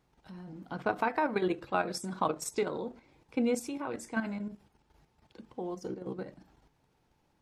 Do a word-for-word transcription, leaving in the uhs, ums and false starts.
Um, if I go really close and hold still, can you see how it's going in the pores a little bit?